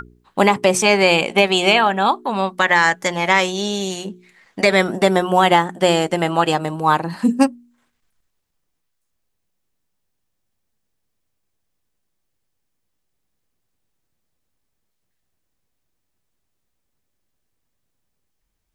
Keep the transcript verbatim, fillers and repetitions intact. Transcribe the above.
una especie de, de video, ¿no? Como para tener ahí de, mem- de memoria, de, de memoria, memoir.